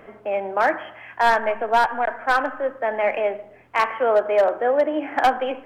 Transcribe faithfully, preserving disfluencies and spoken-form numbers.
in March. Um, there's a lot more promises than there is actual availability of these